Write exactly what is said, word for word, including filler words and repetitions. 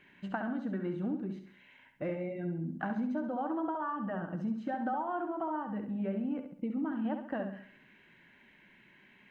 paramos de beber juntos, é, a gente adora uma balada, a gente adora uma balada. E aí teve uma época